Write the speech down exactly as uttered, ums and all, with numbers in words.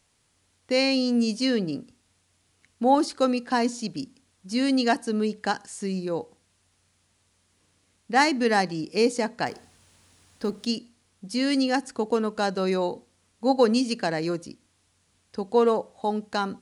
定員にじゅうにん。申し込み開始日じゅうにがつむいか水曜。ライブラリー英社会。時じゅうにがつここのか土曜ごごにじからよじ。ところ本館。